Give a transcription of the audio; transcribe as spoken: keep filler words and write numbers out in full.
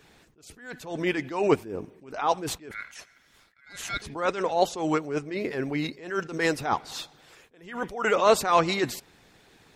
The Spirit told me to go with them without misgivings. Six brethren also went with me, and we entered the man's house. And he reported to us how he had